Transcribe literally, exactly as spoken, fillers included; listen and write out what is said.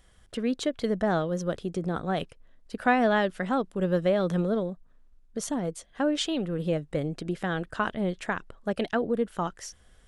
To reach up to the bell was what he did not like. To cry aloud for help would have availed him little. Besides, how ashamed would he have been to be found caught in a trap, like an outwitted fox?